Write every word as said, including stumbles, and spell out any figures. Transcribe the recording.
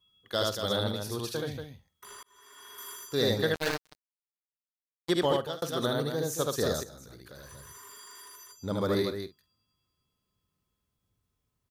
Cost بنانے کی سوچ رہے ہیں تو اینکر یہ پوڈ کاسٹ بنانے کا سب سے آسان طریقہ ہے. نمبر ایک,